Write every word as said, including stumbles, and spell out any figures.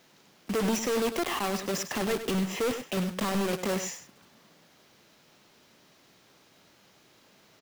The desolated house was covered in filth and torn letters.